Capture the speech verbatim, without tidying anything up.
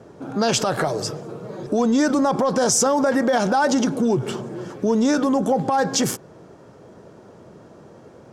nesta causa, unido na proteção da liberdade de culto, unido no combate